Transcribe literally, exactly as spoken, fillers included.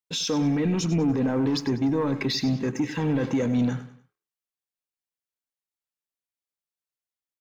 Son menos vulnerables debido a que sintetizan la tiamina.